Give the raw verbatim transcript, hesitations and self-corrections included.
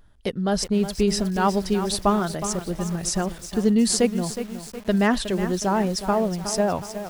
It must needs be some novelty respond, I said within myself, to the new signal. The master with his eye is following so.